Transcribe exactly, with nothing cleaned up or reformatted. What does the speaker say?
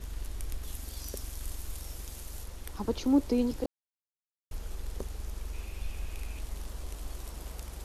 А почему ты не